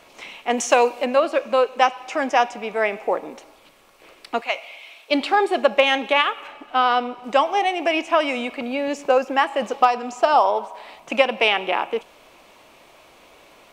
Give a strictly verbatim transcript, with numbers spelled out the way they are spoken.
And so, and those are, that turns out to be very important. Okay, in terms of the band gap, um, don't let anybody tell you you can use those methods by themselves to get a band gap. If